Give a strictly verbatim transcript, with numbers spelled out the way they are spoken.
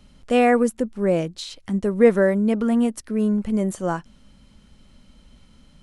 There was the bridge and the river nibbling its green peninsula.